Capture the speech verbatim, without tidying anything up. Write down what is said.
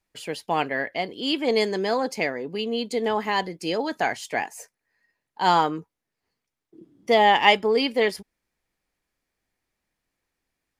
first responder, and even in the military, we need to know how to deal with our stress. Um, the I believe there's